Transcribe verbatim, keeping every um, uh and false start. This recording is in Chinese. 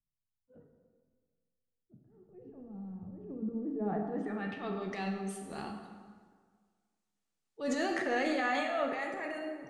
为什么啊？为什么都不喜欢，不喜欢跳过甘露寺啊？我觉得可以啊，因为我感觉它跟